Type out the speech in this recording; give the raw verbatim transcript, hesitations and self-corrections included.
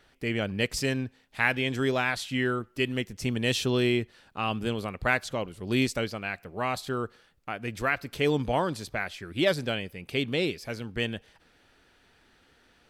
Davion Nixon had the injury last year, didn't make the team initially, um, then was on the practice squad, was released. Now he's on the active roster. Uh, they drafted Kalen Barnes this past year. He hasn't done anything. Cade Mays hasn't been